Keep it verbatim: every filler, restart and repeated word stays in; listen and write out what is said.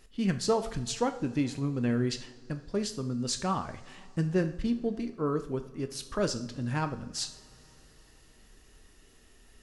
He himself constructed these luminaries and placed them in the sky, and then peopled the earth with its present inhabitants.